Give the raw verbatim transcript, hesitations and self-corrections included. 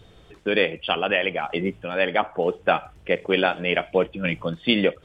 gestore che ha la delega, esiste una delega apposta che è quella nei rapporti con il Consiglio.